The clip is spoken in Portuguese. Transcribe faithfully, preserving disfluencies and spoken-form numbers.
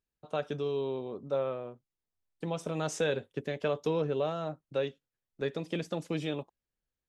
ataque do, da, que mostra na série, que tem aquela torre lá, daí, daí tanto que eles estão fugindo